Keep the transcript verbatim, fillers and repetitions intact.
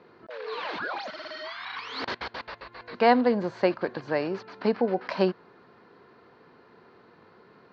Gambling's a secret disease. People will keep